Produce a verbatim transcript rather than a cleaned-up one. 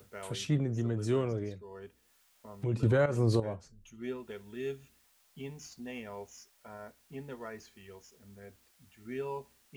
verschiedene Dimensionen reden. Multiversen und sowas. Drill that live in snails uh, in the rice fields and that drill